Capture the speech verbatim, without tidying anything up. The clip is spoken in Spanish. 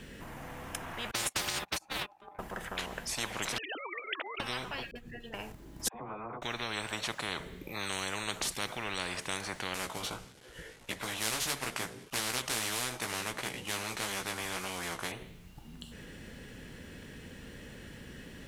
Por favor. Sí, porque... No recuerdo, habías dicho que no era un obstáculo la distancia y toda la cosa. Y pues yo no sé, porque primero te digo de antemano que yo nunca había tenido novio, ¿ok?